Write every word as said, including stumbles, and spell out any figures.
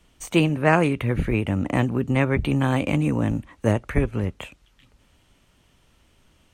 Steen valued her freedom and would never deny anyone that privilege.